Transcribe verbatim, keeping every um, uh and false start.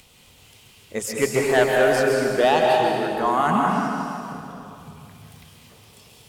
It's good to have those of you back who were gone.